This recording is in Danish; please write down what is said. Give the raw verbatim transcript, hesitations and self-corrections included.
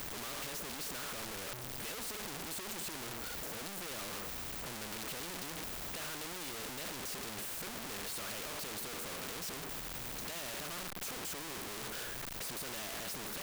hvor meget passende vi snakker om øh, vejrudsigten i solsystemet, rumvejr, om man vil kalde det det. Der har nemlig øh, natten til den femtende, så her i optaget stået for længe siden, der, der var to soludbrud, som sådan er, er sådan